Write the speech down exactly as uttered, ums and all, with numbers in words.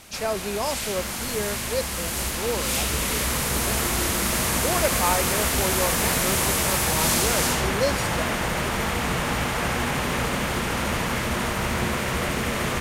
Shall ye also appear with him in glory? Fortify therefore your members which are upon the earth. He lives there.